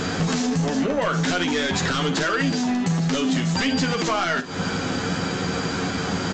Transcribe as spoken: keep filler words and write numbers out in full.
For more cutting-edge commentary, go to Feet to the Fire.